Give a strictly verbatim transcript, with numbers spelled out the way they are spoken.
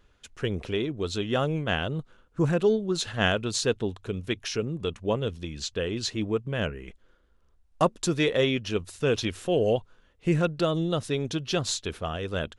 Prinkley was a young man who had always had a settled conviction that one of these days he would marry. Up to the age of thirty-four, he had done nothing to justify that